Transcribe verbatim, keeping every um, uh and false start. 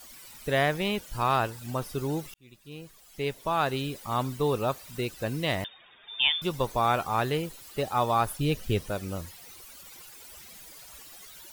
त्रैवै थाह्र मसरूफ शिड़कें ते भारी आमदोरफ्त दे कन्नै बपार आह्‌ले ते आवासीय खेतर न।